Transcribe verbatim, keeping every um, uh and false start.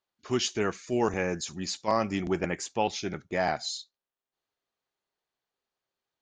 push their foreheads, responding with an expulsion of gas.